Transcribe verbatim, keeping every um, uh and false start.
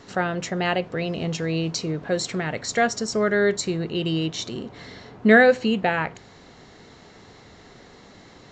from traumatic brain injury to post-traumatic stress disorder to A D H D. Neurofeedback